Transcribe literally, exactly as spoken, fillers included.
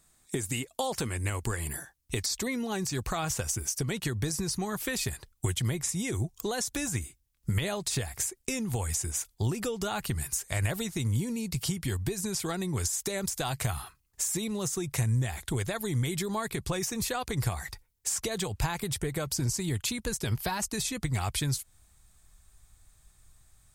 is the ultimate no-brainer. It streamlines your processes to make your business more efficient, which makes you less busy. Mail checks, invoices, legal documents, and everything you need to keep your business running with Stamps dot com. Seamlessly connect with every major marketplace and shopping cart. Schedule package pickups and see your cheapest and fastest shipping options.